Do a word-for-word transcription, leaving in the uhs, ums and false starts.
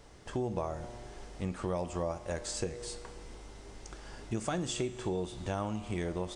toolbar in CorelDRAW X six. You'll find the shape tools down here. Those